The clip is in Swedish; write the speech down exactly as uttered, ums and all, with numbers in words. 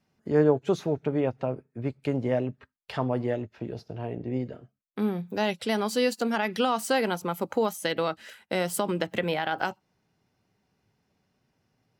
Jag är också svårt att veta vilken hjälp kan vara hjälp för just den här individen. Mm, verkligen. Och så just de här glasögonen som man får på sig då eh, som deprimerad. Att